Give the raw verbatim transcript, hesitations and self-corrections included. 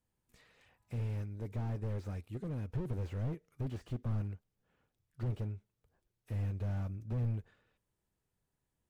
And the guy there's like, you're going to pay for this, right? They just keep on drinking. And um, then